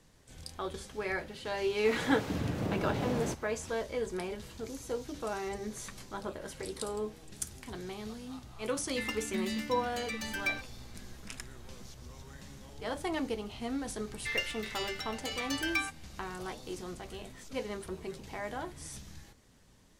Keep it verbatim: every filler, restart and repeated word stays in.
I'll just wear it to show you. I got him this bracelet. It is made of little silver bones. I thought that was pretty cool. Kind of manly. And also you've probably seen these before. It's like... The other thing I'm getting him is some prescription coloured contact lenses. Uh, like these ones I guess. I'm getting them from Pinky Paradise.